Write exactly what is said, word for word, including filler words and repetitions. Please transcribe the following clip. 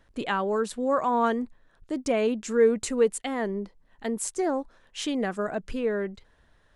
The hours wore on, the day drew to its end, and still she never appeared.